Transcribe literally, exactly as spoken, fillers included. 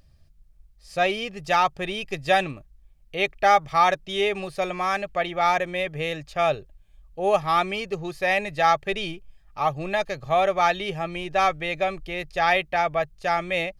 सइद जाफरीक जन्म, एकटा भारतीय मुसलमान परिवारमे भेल छल, ओ हामिद हुसैन जाफरी आ हुनक घरवाली हमीदा बेगम के चारिटा बच्चामे